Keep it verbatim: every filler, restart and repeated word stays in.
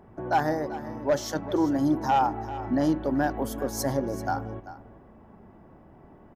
है वह शत्रु नहीं था, नहीं तो मैं उसको सह लेता।